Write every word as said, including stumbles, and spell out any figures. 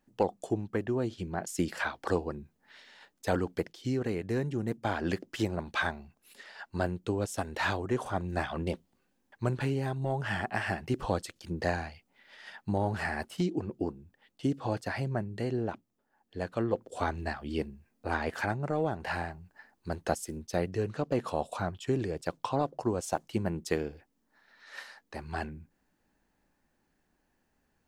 ปกคลุมไปด้วยหิมะสีขาวโพลนเจ้าลูกเป็ดขี้เหร่เดินอยู่ในป่าลึกเพียงลำพังมันตัวสั่นเทาด้วยความหนาวเหน็บมันพยายามมองหาอาหารที่พอจะกินได้มองหาที่อุ่นๆที่พอจะให้มันได้หลับแล้วก็หลบความหนาวเย็นหลายครั้งระหว่างทางมันตัดสินใจเดินเข้าไปขอความช่วยเหลือจากครอบครัวสัตว์ที่มันเจอแต่มัน